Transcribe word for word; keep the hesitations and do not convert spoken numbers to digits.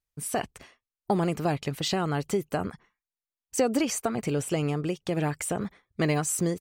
sätt, om man inte verkligen förtjänar titeln. Så jag dristar mig till att slänga en blick över axeln medan jag smiter